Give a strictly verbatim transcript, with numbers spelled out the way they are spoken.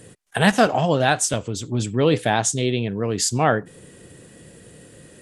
And I thought all of that stuff was, was really fascinating and really smart.